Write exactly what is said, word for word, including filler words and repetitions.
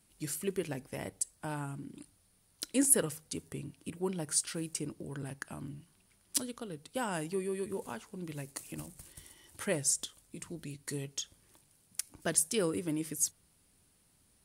you flip it like that, um, instead of dipping, it won't like straighten or like, um, what do you call it? Yeah, your, your, your arch won't be like, you know, pressed. It will be good. But still, even if it's